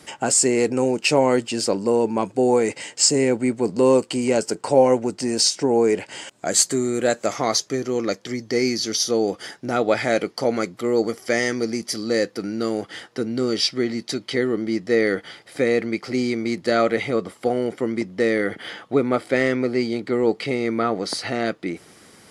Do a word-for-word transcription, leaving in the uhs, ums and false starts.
I said no charges, I love my boy. Said we were lucky as the car was destroyed. I stood at the hospital like three days or so. Now I had to call my girl and family to let them know. The nurse really took care of me there. Fed me, cleaned me down, and held the phone for me there. When my family and girl came, I was happy.